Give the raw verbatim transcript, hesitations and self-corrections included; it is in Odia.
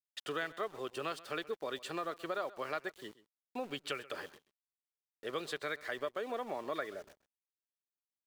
ଷ୍ଟୁଡେଣ୍ଟର ଭୋଜନସ୍ଥଳୀକୁ ପରିଚ୍ଛନ୍ନ ରଖିବାରେ ଅବହେଳା ଦେଖି ମୁଁ ବିଚଳିତ ହେଲି ଏବଂ ସେଠାରେ ଖାଇବା ପାଇଁ ମୋର ମନ ଲାଗିଲାନି।